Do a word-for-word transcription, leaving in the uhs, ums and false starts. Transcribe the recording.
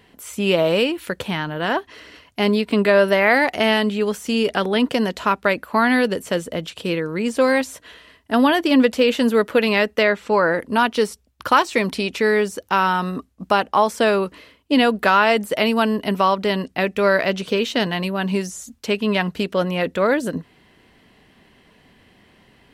C A for Canada. And you can go there and you will see a link in the top right corner that says Educator Resource. And one of the invitations we're putting out there for not just classroom teachers, um, but also, you know, guides, anyone involved in outdoor education, anyone who's taking young people in the outdoors. And